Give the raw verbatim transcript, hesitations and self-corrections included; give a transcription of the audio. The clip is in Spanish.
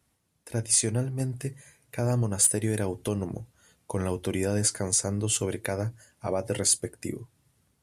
Tradicionalmente cada monasterio era autónomo, con la autoridad descansando sobre cada abad respectivo.